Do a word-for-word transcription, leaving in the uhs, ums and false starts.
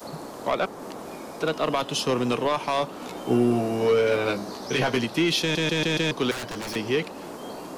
وعلى الأقل ثلاث أربعة أشهر من الراحة وريهابيليتيشن كل زي هيك.